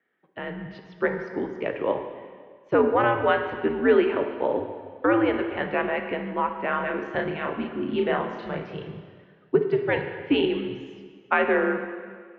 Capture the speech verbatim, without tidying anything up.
and spring school schedule. So one-on-ones have been really helpful. Early in the pandemic and lockdown, I was sending out weekly emails to my team with different themes, either